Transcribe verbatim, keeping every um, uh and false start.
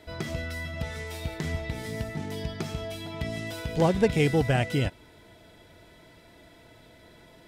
Plug the cable back in.